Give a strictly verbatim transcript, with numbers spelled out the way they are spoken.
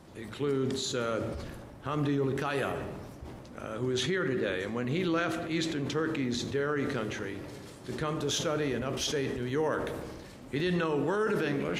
includes uh, Hamdi Ulikaya, uh, who is here today. And when he left Eastern Turkey's dairy country to come to study in upstate New York, he didn't know a word of English.